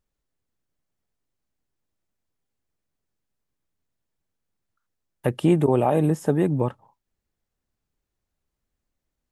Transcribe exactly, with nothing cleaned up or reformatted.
اكيد، والعيل لسه بيكبر.